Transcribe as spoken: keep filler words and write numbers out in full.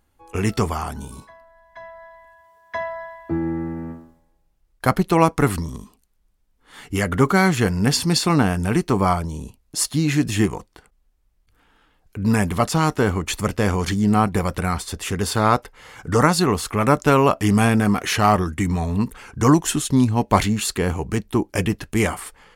Litování. Kapitola první. Jak dokáže nesmyslné nelitování stížit život. Dne dvacátého čtvrtého října devatenáct set šedesát dorazil skladatel jménem Charles Dumont do luxusního pařížského bytu Edith Piaf,